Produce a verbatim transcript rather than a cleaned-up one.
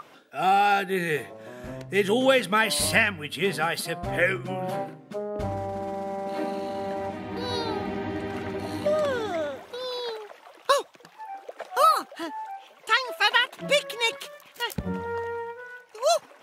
Ah, uh, there's always my sandwiches, I suppose. Oh! Oh! Time for that picnic!